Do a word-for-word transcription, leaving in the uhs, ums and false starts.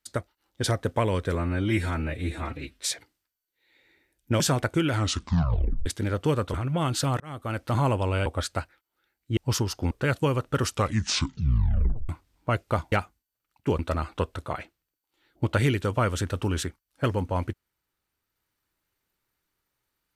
ja saatte paloitella ne lihanne ihan itse. No toisaalta kyllähän se niitä tuotantohan vaan saa raaka-ainetta halvalla ja joukasta, ja osuuskuntajat voivat perustaa itse vaikka ja tuontana totta kai. Mutta hillitön vaiva siitä tulisi helpompaa pitää.